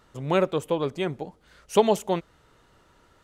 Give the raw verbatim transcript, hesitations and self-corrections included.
muertos todo el tiempo. Somos con